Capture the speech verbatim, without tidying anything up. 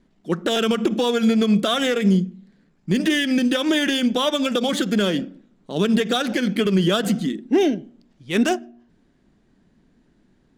കൊട്ടാര മട്ടുപ്പാവിൽ നിന്നും താഴെ ഇറങ്ങി നിന്റെയും നിന്റെ അമ്മയുടെയും പാപങ്ങളുടെ മോക്ഷത്തിനായി അവന്റെ കാൽക്കൽ കിടന്ന് യാചിക്കുക. എന്ത്?